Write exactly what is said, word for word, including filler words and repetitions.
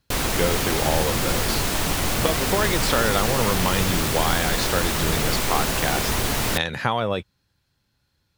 go through all of those. But before I get started, I want to remind you why I started doing this podcast and how I like